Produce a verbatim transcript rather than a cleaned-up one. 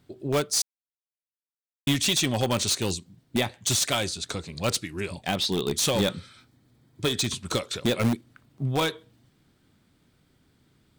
what's you're teaching them a whole bunch of skills, yeah, disguised as cooking. Let's be real, absolutely. So, yep. but you teach them to cook. So, yep. I mean, what